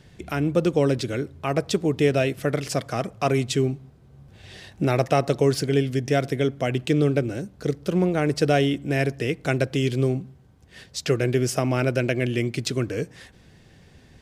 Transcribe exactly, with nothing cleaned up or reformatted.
അൻപത് കോളേജുകൾ അടച്ചുപൂട്ടിയതായി ഫെഡറൽ സർക്കാർ അറിയിച്ചു. നടത്താത്ത കോഴ്സുകളിൽ വിദ്യാർത്ഥികൾ പഠിക്കുന്നുണ്ടെന്ന് കൃത്രിമം കാണിച്ചതായി നേരത്തെ കണ്ടെത്തിയിരുന്നു. സ്റ്റുഡൻറ് വിസ മാനദണ്ഡങ്ങൾ ലംഘിച്ചുകൊണ്ട്